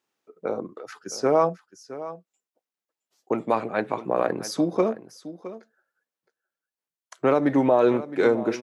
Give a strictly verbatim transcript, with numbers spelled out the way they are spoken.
ähm, Friseur und machen einfach mal eine Suche. Nur damit du mal ein ähm,